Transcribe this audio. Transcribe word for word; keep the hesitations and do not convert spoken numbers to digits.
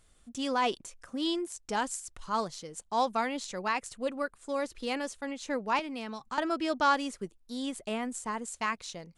Delight cleans, dusts, polishes all varnished or waxed woodwork, floors, pianos, furniture, white enamel, automobile bodies with ease and satisfaction.